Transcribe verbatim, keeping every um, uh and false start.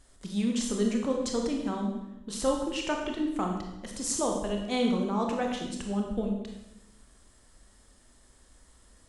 The huge cylindrical tilting helm was so constructed in front as to slope at an angle in all directions to one point.